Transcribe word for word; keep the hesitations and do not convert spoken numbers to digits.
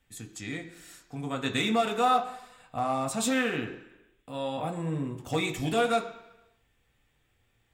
있을지 궁금한데, 네이마르가 아, 사실 어, 한 거의 두 달 가